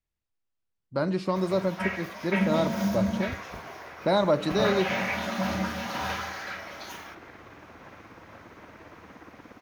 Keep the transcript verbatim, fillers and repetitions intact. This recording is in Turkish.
Bence şu anda zaten tek rakipleri Fenerbahçe. Fenerbahçe'de